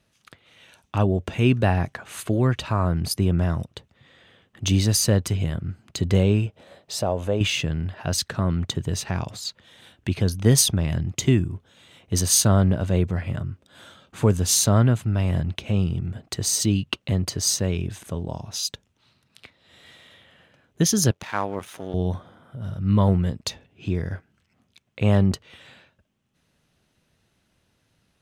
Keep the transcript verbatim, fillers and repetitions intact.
I will pay back four times the amount." Jesus said to him, "Today salvation has come to this house, because this man too is a son of Abraham. For the Son of Man came to seek and to save the lost." This is a powerful uh, moment here. And